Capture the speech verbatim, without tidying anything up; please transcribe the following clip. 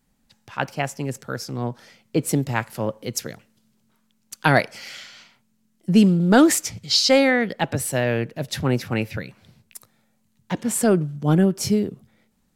Podcasting is personal. It's impactful. It's real. All right. The most shared episode of twenty twenty-three, episode one oh two,